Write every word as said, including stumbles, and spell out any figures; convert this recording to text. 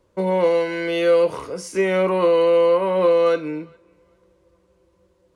هم يخسرون